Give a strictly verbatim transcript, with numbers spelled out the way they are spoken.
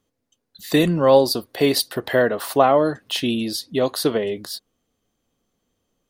Thin rolls of paste prepared of flour, cheese, yolks of eggs.